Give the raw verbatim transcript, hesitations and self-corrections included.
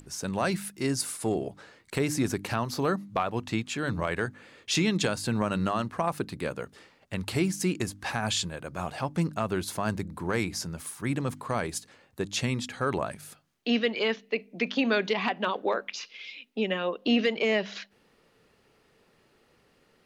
And life is full. Casey is a counselor, Bible teacher, and writer. She and Justin run a nonprofit together. And Casey is passionate about helping others find the grace and the freedom of Christ that changed her life. Even if the, the chemo had not worked, you know, even if